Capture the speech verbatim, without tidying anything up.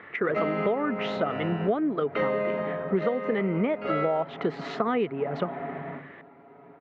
as a large sum in one locality results in a net loss to society as a whole.